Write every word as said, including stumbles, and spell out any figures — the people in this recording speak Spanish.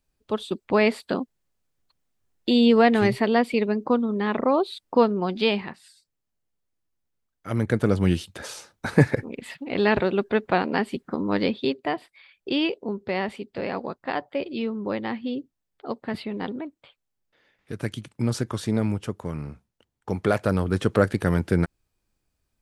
por supuesto. Y bueno, Sí. esas las sirven con un arroz con mollejas. Ah, me encantan las mollejitas. Eso, el arroz lo preparan así con mollejitas y un pedacito de aguacate y un buen ají ocasionalmente. Fíjate, aquí no se cocina mucho con, con plátano. De hecho, prácticamente nada.